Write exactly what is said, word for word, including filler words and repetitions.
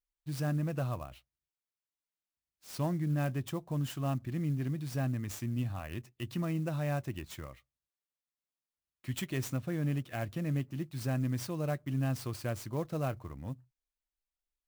düzenleme daha var. Son günlerde çok konuşulan prim indirimi düzenlemesi nihayet Ekim ayında hayata geçiyor. Küçük esnafa yönelik erken emeklilik düzenlemesi olarak bilinen Sosyal Sigortalar Kurumu,